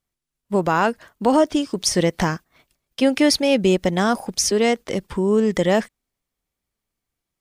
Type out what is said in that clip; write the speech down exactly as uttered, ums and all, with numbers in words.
وہ باغ بہت ہی خوبصورت تھا کیونکہ اس میں بے پناہ خوبصورت پھول، درخت